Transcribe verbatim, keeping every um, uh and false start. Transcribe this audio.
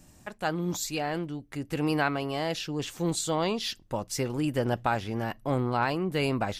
Está anunciando que termina amanhã as suas funções, pode ser lida na página online da Embaixada.